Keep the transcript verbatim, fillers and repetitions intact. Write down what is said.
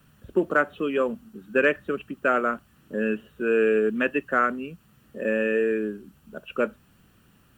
współpracują z dyrekcją szpitala, z medykami. Na przykład